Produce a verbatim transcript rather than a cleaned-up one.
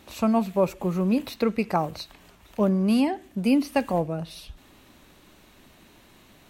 són els boscos humits tropicals, on nia dins de coves.